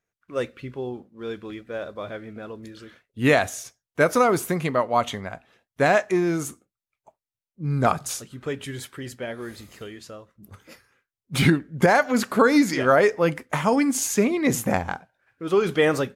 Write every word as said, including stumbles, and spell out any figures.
like people really believe that about heavy metal music? Yes. That's what I was thinking about watching that. That is nuts. Like you play Judas Priest backwards, you kill yourself. Dude, that was crazy, yeah. right? Like how insane is that? There was always bands like